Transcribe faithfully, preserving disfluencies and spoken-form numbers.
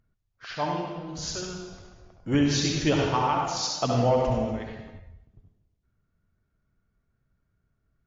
Chance will sich für Harts Ermordung rächen.